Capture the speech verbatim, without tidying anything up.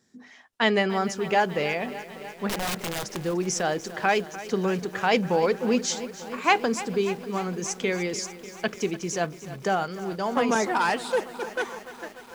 And then once we got there, we had nothing else to do. We decided to kite, to learn to kiteboard, which happens to be one of the scariest activities I've done with all my. Oh my gosh!